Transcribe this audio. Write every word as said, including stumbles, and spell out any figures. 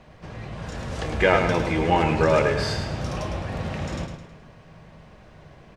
and got Milky One brought us.